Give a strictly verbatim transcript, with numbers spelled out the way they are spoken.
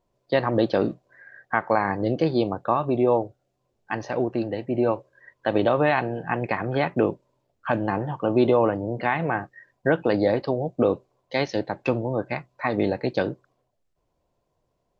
chứ anh không để chữ. Hoặc là những cái gì mà có video anh sẽ ưu tiên để video. Tại vì đối với anh, anh cảm giác được hình ảnh hoặc là video là những cái mà rất là dễ thu hút được cái sự tập trung của người khác thay vì là cái chữ.